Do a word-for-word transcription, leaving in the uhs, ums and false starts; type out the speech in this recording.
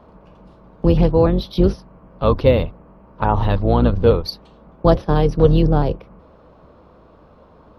We have orange juice. Okay. I'll have one of those. What size would you like?